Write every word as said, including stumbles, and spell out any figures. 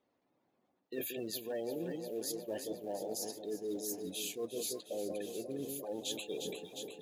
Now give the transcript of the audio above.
If in spring this is recognized, it is the shortest of the French king.